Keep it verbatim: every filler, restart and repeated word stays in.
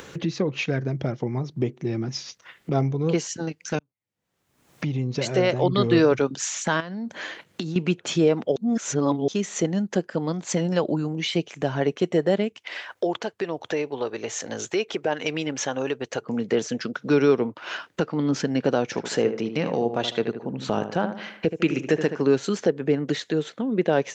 ise o kişilerden performans bekleyemezsin. Ben bunu Kesinlikle. birinci İşte elden onu gördüm. diyorum. Sen iyi bir T M olmasın ki senin takımın seninle uyumlu şekilde hareket ederek ortak bir noktayı bulabilirsiniz diye ki ben eminim sen öyle bir takım liderisin çünkü görüyorum takımının seni ne kadar çok sevdiğini o başka bir konu zaten. Hep birlikte takılıyorsunuz tabii beni dışlıyorsun ama bir dahaki